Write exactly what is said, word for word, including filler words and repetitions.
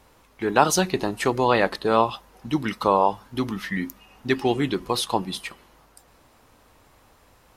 Le Larzac est un turboréacteur double corps double flux dépourvu de post-combustion.